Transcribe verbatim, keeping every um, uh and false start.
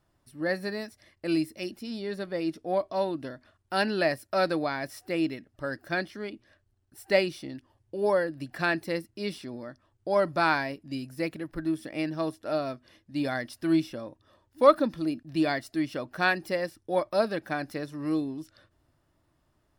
residents at least eighteen years of age or older, unless otherwise stated, per country, station, or the contest issuer, or by the executive producer and host of The Arch three Show. For complete The Arch three Show contest or other contest rules,